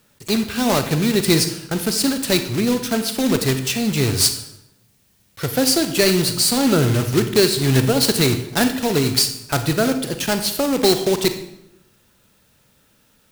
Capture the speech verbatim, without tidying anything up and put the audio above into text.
to empower communities and facilitate real transformative changes. Professor James Simon of Rutgers University and colleagues have developed a transferable horticultural